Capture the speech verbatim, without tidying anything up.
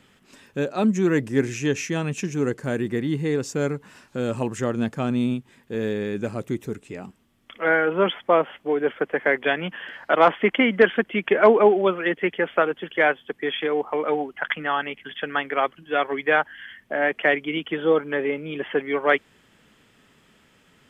ئەم جورە گرژێشیانە چ جورە کاریگەری هەیە لەسەر هەڵبژاردنەکانی داهاتووی تورکیا؟ زۆر سپاس بۆ دەرفەتە کاکجانی. ڕاستیەکەی دەرفەتی کە ئەو ئەو وەزعیەتێکی ئێستا لە تورکیا هاتووەتە پێشێ و هەڵ ئەو تەقینەوانەی کە لە چەند مانگ ڕابردوودا ڕوویدا کاریگەریەکی زۆر نەرێنی لەسەر بیرڕای